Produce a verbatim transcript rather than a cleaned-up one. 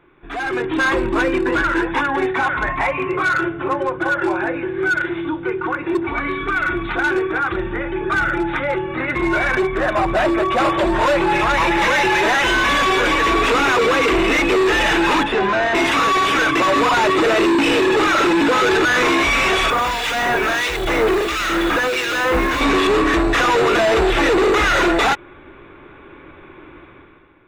Diamond chain, baby, when we copping eighty, blowing purple haze, stupid crazy please, shining diamond necklace, check this, that is that, my bank account for free, I'm free, driveway niggas, Gucci man, my watch that is, girl name, strong man name, say name, cold name,